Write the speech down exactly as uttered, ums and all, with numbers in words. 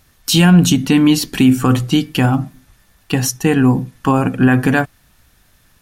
Tiam ĝi temis pri fortika kastelo por la grafo.